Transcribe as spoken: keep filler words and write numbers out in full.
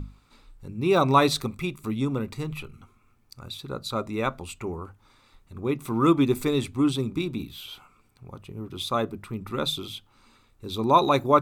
And neon lights compete for human attention. I sit outside the Apple store and wait for Ruby to finish bruising B Bs. Watching her decide between dresses is a lot like watching